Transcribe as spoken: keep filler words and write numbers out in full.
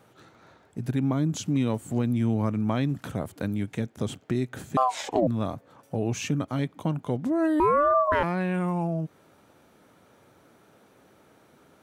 It reminds me of when you are in Minecraft and you get this big fish in the ocean icon go.